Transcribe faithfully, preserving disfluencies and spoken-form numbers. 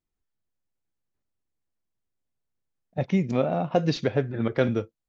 اكيد ما حدش بيحب المكان ده.